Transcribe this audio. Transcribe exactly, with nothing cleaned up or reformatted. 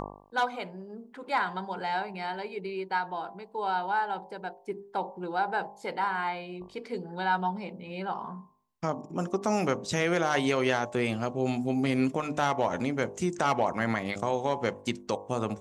เราเห็นทุกอย่างมาหมดแล้วอย่างเงี้ยแล้วอยู่ดีๆตาบอดไม่กลัวว่าเราจะแบบจิตตกหรือว่าแบบเสียดายคิดถึงเวลามองเห็นอย่างนี้หรอครับมันก็ต้องแบบใช้เวลาเยียวยาตัวเองครับผมผมเห็นคนตาบอดนี่แบบที่ตาบอดใหม่ๆเขาก็แบบจิตตกพอสม